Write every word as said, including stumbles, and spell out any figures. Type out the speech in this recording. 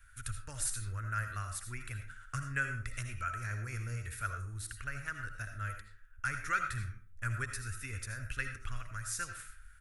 to Boston one night last week, and unknown to anybody, I waylaid a fellow who was to play Hamlet that night. I drugged him and went to the theatre and played the part myself.